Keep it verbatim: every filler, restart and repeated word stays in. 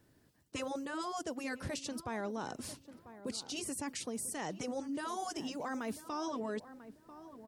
They will know that we are Christians by our love, which Jesus actually said. They will know that you are my followers